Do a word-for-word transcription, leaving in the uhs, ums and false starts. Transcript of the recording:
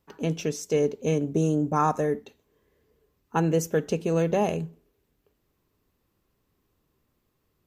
interested in being bothered on this particular day.